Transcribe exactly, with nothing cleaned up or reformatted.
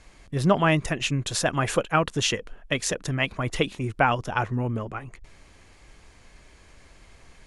It is not my intention to set my foot out of the ship, except to make my take-leave bow to Admiral Milbank.